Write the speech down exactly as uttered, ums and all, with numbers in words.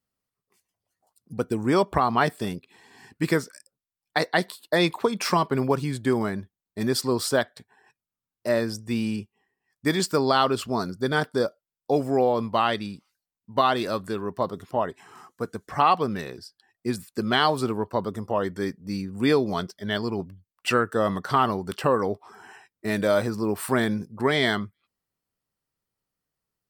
But the real problem, I think, because I, I, I equate Trump and what he's doing in this little sect as the, they're just the loudest ones. They're not the overall embodied body of the Republican Party. But the problem is, is the mouths of the Republican Party, the, the real ones, and that little jerk uh, McConnell, the turtle, and uh, his little friend Graham,